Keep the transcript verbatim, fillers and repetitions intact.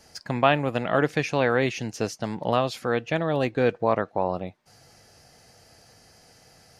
combined with an artificial aeration system allows for a generally good water quality.